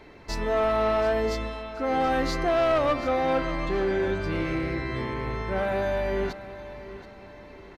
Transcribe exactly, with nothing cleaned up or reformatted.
lies, Christ our God, to thee we praise.